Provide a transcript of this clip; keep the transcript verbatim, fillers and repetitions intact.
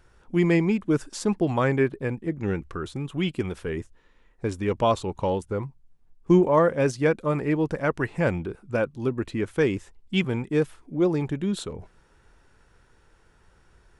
We may meet with simple-minded and ignorant persons, weak in the faith, as the Apostle calls them, who are as yet unable to apprehend that liberty of faith, even if willing to do so.